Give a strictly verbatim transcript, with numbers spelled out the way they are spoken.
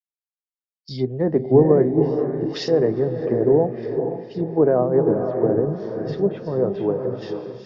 Yenna deg wawal-is deg usarag aneggaru, timura iɣ-yezwaren s wacu i ɣ-zwarent.